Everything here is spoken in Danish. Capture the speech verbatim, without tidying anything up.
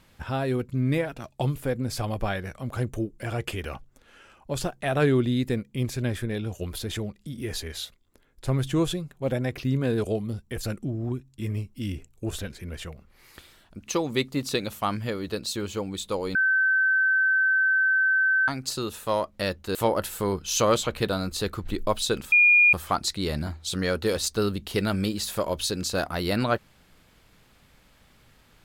har jo et nært og omfattende samarbejde omkring brug af raketter. Og så er der jo lige den internationale rumstation I S S. Thomas Djursing, hvordan er klimaet i rummet efter en uge inde i Ruslands invasion? To vigtige ting at fremhæve i den situation, vi står i. Lang tid for at, for at få Soyuz-raketterne til at kunne blive opsendt fra fransk Guyana, som er jo det sted, vi kender mest for opsendelse af Ariane-raketter.